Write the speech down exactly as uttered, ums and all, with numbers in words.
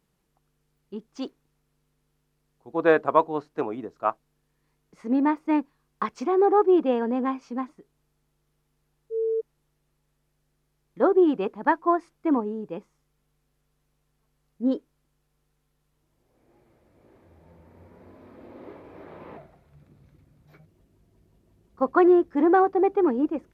いち、ここでタバコを吸ってもいいですか？すみません、あちらのロビーでお願いします。ロビーでタバコを吸ってもいいです。に、ここに車を止めてもいいですか？